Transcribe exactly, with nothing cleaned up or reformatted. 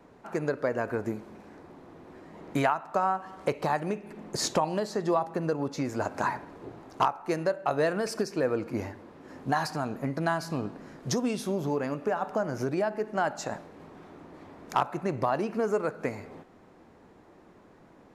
के अंदर पैदा कर दी। ये आपका एकेडमिक स्ट्रांगनेस है जो आपके अंदर वो चीज़ लाता है। आपके अंदर अवेयरनेस किस लेवल की है, नेशनल इंटरनेशनल जो भी इशूज़ हो रहे हैं उन पे आपका नज़रिया कितना अच्छा है, आप कितनी बारीक नज़र रखते हैं।